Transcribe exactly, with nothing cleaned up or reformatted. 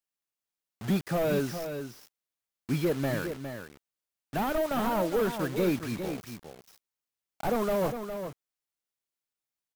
because, because we get married. We get married. Now, I don't know how it works for gay people. I don't know if